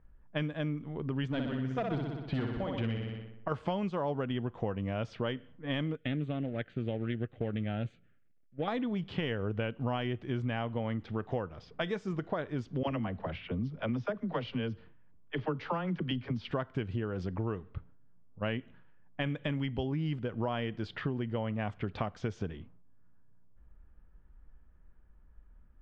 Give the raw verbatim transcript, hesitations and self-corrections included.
And and the reason I bring this up is, to your point, Jimmy, our phones are already recording us, right? Am- Amazon Alexa is already recording us. Why do we care that Riot is now going to record us? I guess is the que- is one of my questions. And the second question is, if we're trying to be constructive here as a group, right? And and we believe that Riot is truly going after toxicity,